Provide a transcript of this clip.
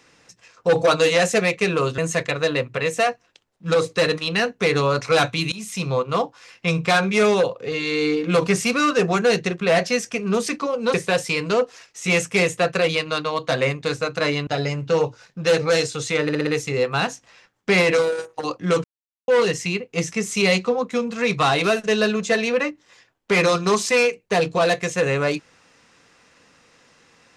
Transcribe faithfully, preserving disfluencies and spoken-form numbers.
O cuando ya se ve que los ven sacar de la empresa, los terminan, pero rapidísimo, ¿no? En cambio, eh, lo que sí veo de bueno de Triple H es que no sé cómo no está haciendo, si es que está trayendo nuevo talento, está trayendo talento de redes sociales y demás, pero lo que puedo decir es que sí hay como que un revival de la lucha libre, pero no sé tal cual a qué se deba.